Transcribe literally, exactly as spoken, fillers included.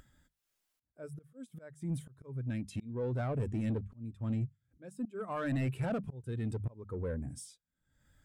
As the first vaccines for COVID nineteen rolled out at the end of twenty twenty, messenger R N A catapulted into public awareness.